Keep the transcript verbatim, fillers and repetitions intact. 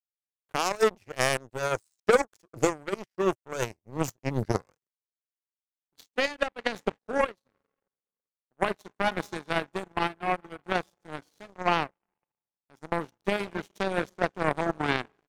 college and uh, stoked the racial flames in joy. Stand up against the poison white supremacists I did my inaugural address to single out as the most dangerous terrorist threat to our homeland.